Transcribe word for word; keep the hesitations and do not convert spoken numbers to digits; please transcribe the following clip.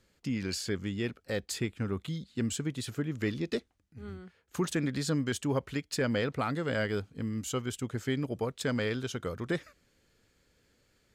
ved hjælp af teknologi, jamen så vil de selvfølgelig vælge det. Mm. Fuldstændig ligesom hvis du har pligt til at male plankeværket, jamen så hvis du kan finde en robot til at male det, så gør du det.